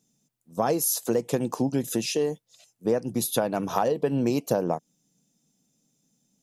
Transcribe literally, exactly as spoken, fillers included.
Weißflecken-Kugelfische werden bis zu einem halben Meter lang.